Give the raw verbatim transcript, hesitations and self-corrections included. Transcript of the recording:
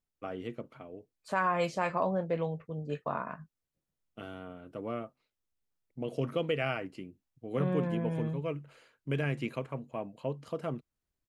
ไหลให้กับเขาใช่ใช่เขาเอาเงินไปลงทุนดีกว่าอ่าแต่ว่าบางคนก็ไม่ได้จริงผมก็อืต้องพูดจริงบางคนเขาก็มไม่ได้จริงเขาทำความเขาเขาทำ